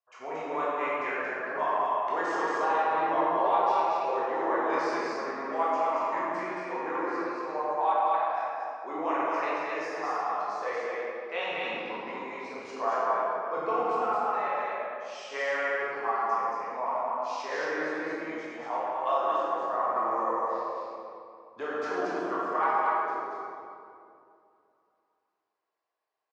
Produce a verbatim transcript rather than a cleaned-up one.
twenty-one danger. Come on. We're so sad you are watching or you are listening. So whether you're watching on YouTube or you're listening to our podcast, we want to take this time to say thank you for being a subscriber. But don't stop there. Share the content. Come on. Share these videos to help others around the world. They're tools. They're practical tools.